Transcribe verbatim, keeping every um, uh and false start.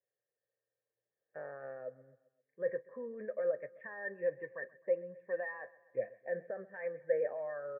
um, like a kun or like a chan, you have different things for that. Yes. And sometimes they are